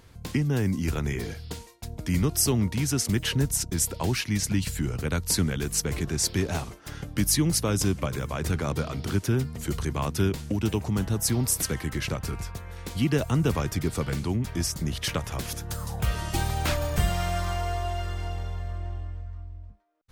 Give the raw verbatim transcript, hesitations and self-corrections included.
immer in Ihrer Nähe. Die Nutzung dieses Mitschnitts ist ausschließlich für redaktionelle Zwecke des B R bzw. bei der Weitergabe an Dritte, für private oder Dokumentationszwecke gestattet. Jede anderweitige Verwendung ist nicht statthaft.